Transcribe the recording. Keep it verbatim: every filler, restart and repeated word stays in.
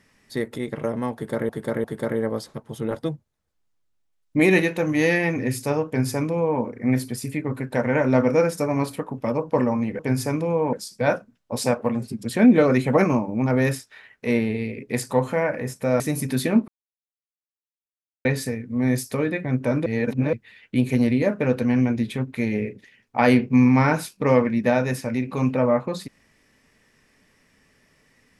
Sí, ¿qué rama o qué carrera, qué carrera, qué carrera vas a postular tú? Mira, yo también he estado pensando en específico qué carrera. La verdad he estado más preocupado por la universidad, pensando en la universidad, o sea, por la institución. Y luego dije, bueno, una vez eh, escoja esta, esta institución, pues eh, me estoy decantando en ingeniería, pero también me han dicho que hay más probabilidad de salir con trabajos